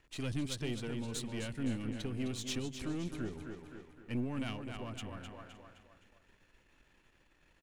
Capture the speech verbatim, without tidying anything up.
She let him stay there most of the afternoon until he was chilled through and through and worn out with watching her.